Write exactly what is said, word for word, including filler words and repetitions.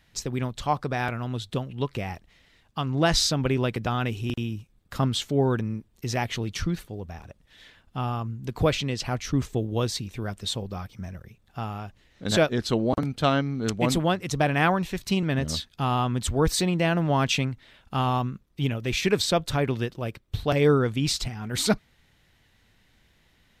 that we don't talk about and almost don't look at unless somebody like Adonahue comes forward and is actually truthful about it. Um, the question is, how truthful was he throughout this whole documentary? Uh, and so it's a one-time. One... It's a one. It's about an hour and fifteen minutes. Yeah. Um, it's worth sitting down and watching. Um, you know, they should have subtitled it like "Player of Easttown" or something.